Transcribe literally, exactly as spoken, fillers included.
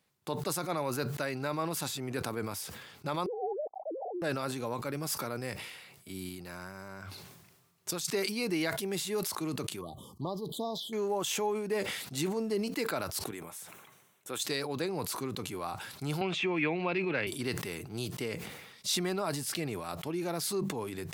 取った魚は絶対生の刺身で食べます。生の味が分かりますからね。いいな。そして家で焼き飯を作るときはまずチャーシューを醤油で自分で煮てから作ります。そしておでんを作るときは日本酒をよんわりぐらい入れて煮て、締めの味付けには鶏ガラスープを入れて